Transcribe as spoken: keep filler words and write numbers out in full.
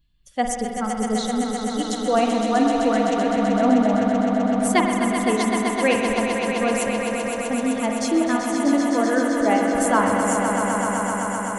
Festive composition, each boy had one corn joke and no more, except on occasions of great rejoicing, when he had two ounces and a quarter of bread besides.